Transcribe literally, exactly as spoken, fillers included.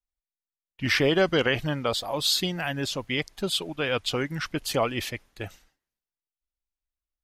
Die Shader berechnen das Aussehen eines Objektes oder erzeugen Spezialeffekte.